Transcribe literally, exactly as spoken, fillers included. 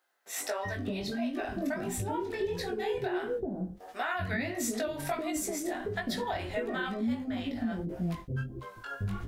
stole the newspaper from his lovely little neighbour. Margaret stole from his sister a toy her mum had made her.